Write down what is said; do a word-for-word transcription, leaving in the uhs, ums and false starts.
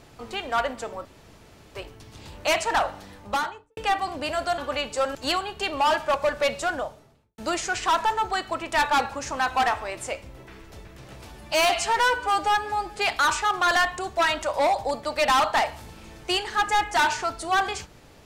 নরেন্দ্র মোদী। এছাড়াও বাণিজ্যিক এবং বিনোদনগুলির জন্য ইউনিটি মল প্রকল্পের জন্য দুইশো সাতানব্বই কোটি টাকা ঘোষণা করা হয়েছে। এছাড়াও প্রধানমন্ত্রী আসাম মালা টু পয়েন্ট ও উদ্যোগের আওতায় তিন হাজার চারশো চুয়াল্লিশ